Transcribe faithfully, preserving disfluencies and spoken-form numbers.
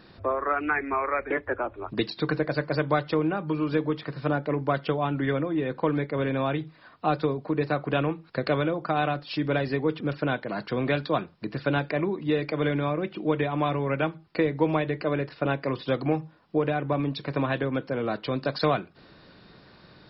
ባወራና የማወራ ቤት ተቃጥሏል። ግጭቱ ከተቀሰቀሰባቸውና ብዙ ዜጎች ከተፈናቀሉባቸው አንዱ የሆነው የኮልሜ ቀበሌ ነዋሪ አቶ ኩዴታ ኩዳኖም ከቀበሌው ከአራት ሺህ በላይ ዜጎች መፈናቀላቸውን ገልጿል። የተፈናቀሉ የቀበሌው ነዋሪዎች ወደ አማሮ ወረዳ ከጎማይደ ቀበሌ ተፈናቀሉት ደግሞ ወደ አርባ ምንጭ ከተማ ሄደው መጠለላቸውን ጠቅሰዋል።